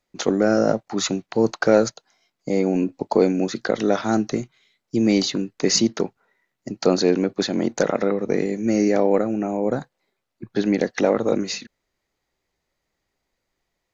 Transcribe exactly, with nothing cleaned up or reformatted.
controlada, puse un podcast, eh, un poco de música relajante y me hice un tecito. Entonces me puse a meditar alrededor de media hora, una hora, y pues mira que la verdad me sirvió.